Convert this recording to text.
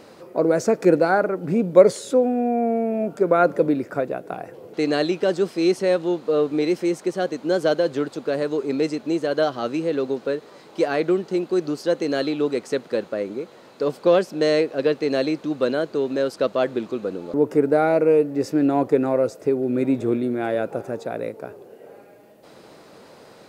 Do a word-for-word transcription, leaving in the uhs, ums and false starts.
और वैसा किरदार भी बरसों के बाद कभी लिखा जाता है। तेनाली का जो फेस है वो आ, मेरे फेस के साथ इतना ज़्यादा जुड़ चुका है, वो इमेज इतनी ज़्यादा हावी है लोगों पर कि आई डोंट थिंक कोई दूसरा तेनाली लोग एक्सेप्ट कर पाएंगे। तो ऑफ कोर्स मैं अगर तेनाली टू बना तो मैं उसका पार्ट बिल्कुल बनूंगा। वो किरदार जिसमें नौ के नौ रस थे वो मेरी झोली में आ जाता था चारे का।